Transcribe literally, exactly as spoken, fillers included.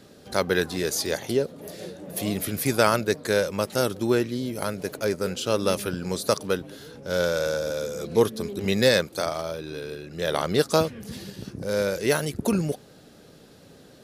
تاع بلدية سياحية. في في الفيضة عندك مطار دولي، عندك أيضا إن شاء الله في المستقبل بورت ميناء تاع المياه العميقة. يعني كل